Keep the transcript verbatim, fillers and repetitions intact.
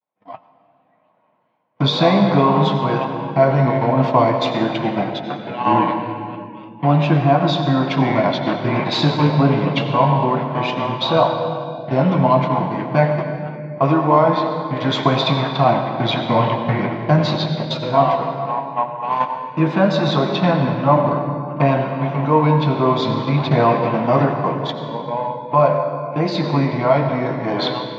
The same goes with having a bona fide spiritual master and guru. One should have a spiritual master in the disciplic lineage from Lord Krishna himself. Then the mantra will be effective. Otherwise, you're just wasting your time because you're going to create offenses against the mantra. The offenses are ten in number, and we can go into those in detail in another post. But basically, the idea is